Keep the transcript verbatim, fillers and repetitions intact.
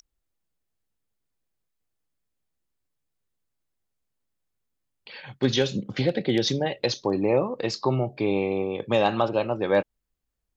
Pues yo, fíjate que yo sí me spoileo, es como que me dan más ganas de ver.